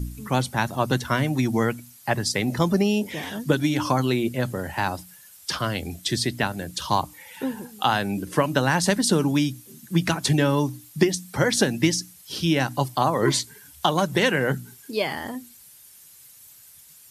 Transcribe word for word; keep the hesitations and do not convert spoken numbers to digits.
cross paths all the time. We work at the same company, yeah. but we hardly ever have time to sit down and talk. Mm-hmm. And from the last episode, we we got to know this person, this here of ours, a lot better. Yeah.